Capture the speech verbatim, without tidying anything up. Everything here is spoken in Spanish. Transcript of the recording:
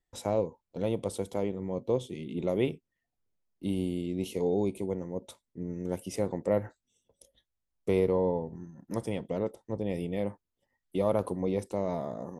pasado. El año pasado estaba viendo motos y, y la vi y dije, uy, qué buena moto, mm, la quisiera comprar, pero mm, no tenía plata, no tenía dinero. Y ahora como ya está